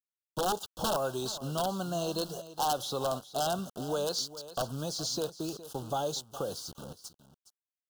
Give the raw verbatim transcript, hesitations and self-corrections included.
Both parties nominated Absalom M. West of Mississippi for vice president.